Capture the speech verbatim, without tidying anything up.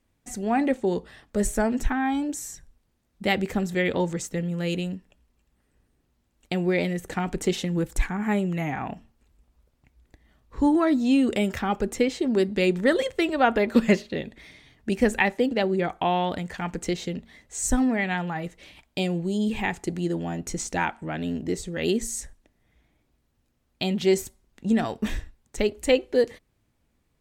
It's wonderful, but sometimes that becomes very overstimulating. And we're in this competition with time now. Who are you in competition with, babe? Really think about that question, because I think that we are all in competition somewhere in our life, and we have to be the one to stop running this race and just, you know, take take the